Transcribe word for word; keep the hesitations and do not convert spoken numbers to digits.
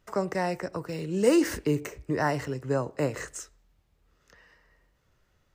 kan kijken, oké, okay, leef ik nu eigenlijk wel echt?